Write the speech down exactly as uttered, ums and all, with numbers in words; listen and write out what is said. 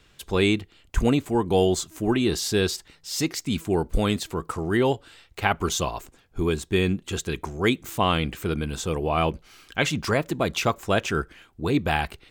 played, twenty-four goals, forty assists, sixty-four points for Kirill Kaprizov, who has been just a great find for the Minnesota Wild. Actually drafted by Chuck Fletcher way back